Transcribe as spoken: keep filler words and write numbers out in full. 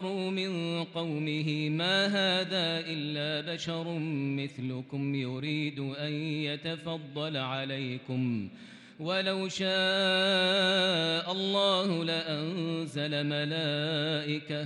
من قومه ما هذا إلا بشر مثلكم يريد أن يتفضل عليكم ولو شاء الله لأنزل ملائكة